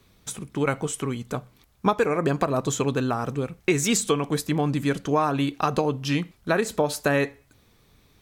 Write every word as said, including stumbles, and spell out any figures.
struttura costruita. Ma per ora abbiamo parlato solo dell'hardware. Esistono questi mondi virtuali ad oggi? La risposta è